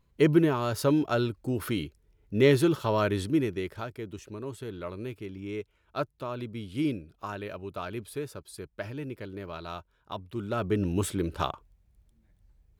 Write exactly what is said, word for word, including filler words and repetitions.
ابن اَعْصَم الکوفی نیز الخوارزمی نے دیکھا کہ دشمنوں سے لڑنے کے لیے الطالبیّین آلِ ابو طالب سے سب سے پہلے نکلنے والا عبد اللہ بن مسلم تھا۔